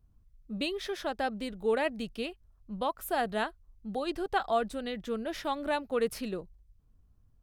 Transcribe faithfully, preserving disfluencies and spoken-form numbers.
বিংশ শতাব্দীর গোড়ার দিকে বক্সাররা বৈধতা অর্জনের জন্য সংগ্রাম করেছিল।